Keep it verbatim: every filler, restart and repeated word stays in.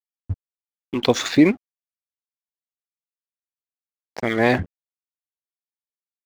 مطفّفين؟ تمام.